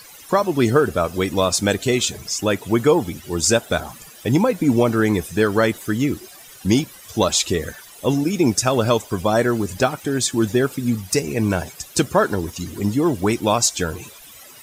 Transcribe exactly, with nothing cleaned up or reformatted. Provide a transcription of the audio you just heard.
Probably heard about weight loss medications like Wegovy or Zepbound, and you might be wondering if they're right for you. Meet PlushCare, a leading telehealth provider with doctors who are there for you day and night to partner with you in your weight loss journey.